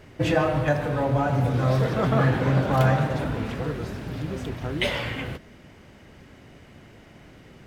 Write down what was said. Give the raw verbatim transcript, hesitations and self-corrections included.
Reach out and pet the robot, even though it might be implying.